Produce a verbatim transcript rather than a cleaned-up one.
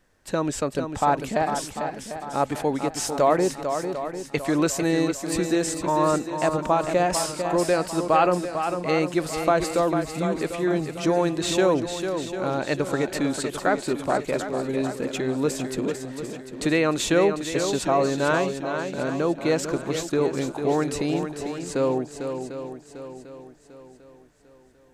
Tell Me Something podcast. Uh, before we get started, if you're listening to this on Apple Podcasts, scroll down to the bottom and give us a five-star review if you're enjoying the show. Uh, and don't forget to subscribe to the podcast wherever it is that you're listening to it. Today on the show, it's just Holly and I. Uh, no guests because we're still in quarantine. So...